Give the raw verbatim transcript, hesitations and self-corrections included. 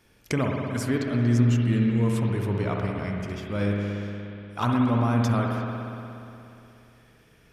Genau, es wird an diesem Spiel nur vom B V B abhängen eigentlich, weil an einem normalen Tag